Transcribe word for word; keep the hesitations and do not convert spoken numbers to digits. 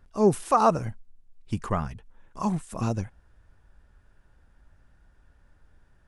"Oh, Father!" he cried. "Oh, Father!"